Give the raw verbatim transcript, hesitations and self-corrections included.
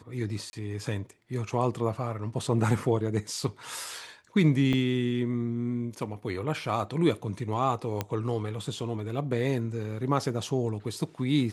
Io dissi: "Senti, io c'ho altro da fare, non posso andare fuori adesso". Quindi, mhmm, insomma poi ho lasciato, lui ha continuato col nome lo stesso nome della band, rimase da solo questo qui,